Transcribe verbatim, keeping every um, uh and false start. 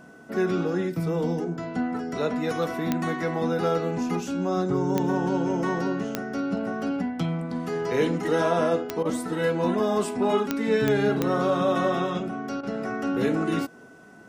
que Él lo hizo, la tierra firme que modelaron sus manos. Entrad, postrémonos por tierra, bendicid